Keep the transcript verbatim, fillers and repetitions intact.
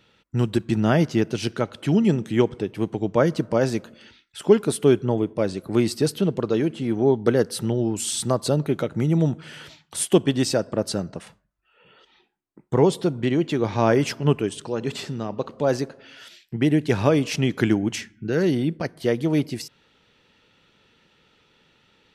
Ну допинайте, это же как тюнинг, ёптать. Вы покупаете пазик. Сколько стоит новый пазик? Вы, естественно, продаете его, блядь, ну, с наценкой как минимум сто пятьдесят процентов. Просто берете гаечку, ну, то есть кладете на бок пазик, берете гаечный ключ, да, и подтягиваете все.